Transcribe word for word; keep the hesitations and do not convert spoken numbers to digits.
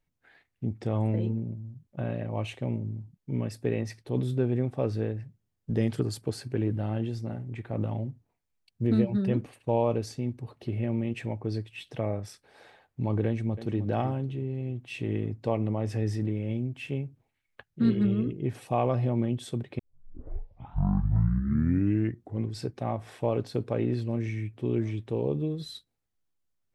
Sei. Então, é, eu acho que é um- uma experiência que todos deveriam fazer dentro das possibilidades, né, de cada um. Viver um Uhum. tempo fora, assim, porque realmente é uma coisa que te traz uma grande maturidade, te torna mais resiliente Uhum. e, e fala realmente sobre quem. E quando você está fora do seu país, longe de tudo, de todos,